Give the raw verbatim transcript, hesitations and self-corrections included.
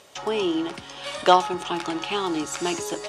between Gulf and Franklin counties makes it